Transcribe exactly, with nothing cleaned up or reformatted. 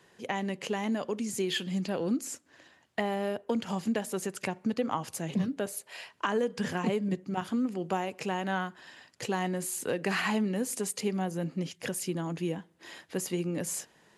eine kleine Odyssee schon hinter uns äh, und hoffen, dass das jetzt klappt mit dem Aufzeichnen, dass alle drei mitmachen, wobei kleiner kleines äh, Geheimnis, das Thema sind nicht Christina und wir, weswegen es